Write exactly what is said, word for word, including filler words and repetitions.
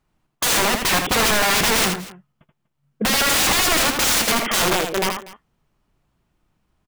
ข่าวใหญ่ไปแล้ว